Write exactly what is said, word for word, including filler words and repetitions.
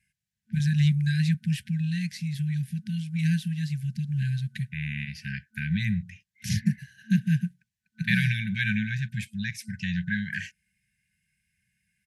Pues el gimnasio Push por Lexi subió fotos viejas suyas y fotos nuevas, ¿o qué? Exactamente. Pero no, bueno, no lo hice Push por Lexi porque yo creo...